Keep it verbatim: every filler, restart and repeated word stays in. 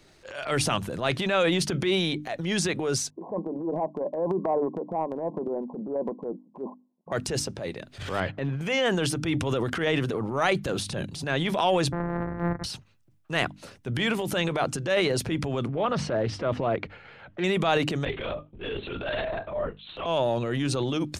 or something. Like, you know, it used to be music was something you would have to, everybody would put time and effort in to be able to just participate in. Right. And then there's the people that were creative that would write those tunes. Now, you've always... Now, the beautiful thing about today is people would want to say stuff like, anybody can make up this or that or song or use a loop